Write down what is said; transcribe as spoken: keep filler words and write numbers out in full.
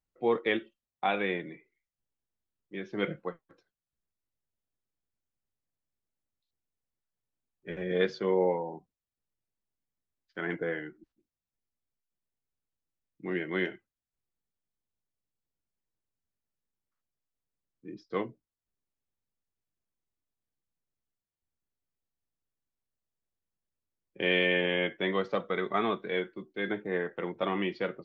por el A D N. Mira, esa es mi respuesta. Eso, excelente. Muy bien, muy bien. Listo. Eh, tengo esta pregunta. Ah, no, te- tú tienes que preguntarme a mí, ¿cierto?